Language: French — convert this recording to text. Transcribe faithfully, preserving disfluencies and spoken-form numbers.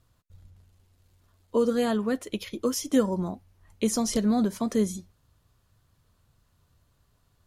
Audrey Alouette écrit aussi des romans, essentiellement de fantasy.